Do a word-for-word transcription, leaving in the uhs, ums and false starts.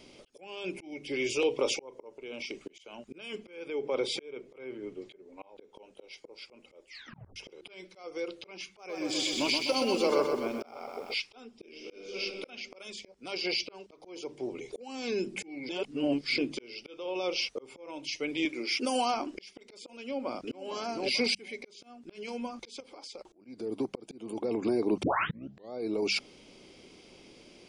quando utilizou para a sua própria instituição, nem pede o parecer prévio do Tribunal de Contas para os contratos. Tem que haver transparência. Nós estamos a recomendar bastantes vezes transparência na gestão da coisa pública. Quantos milhões de dólares foram despendidos? Não há explicação nenhuma. Não há justificação nenhuma que se faça. O líder do Partido do Galo Negro baila os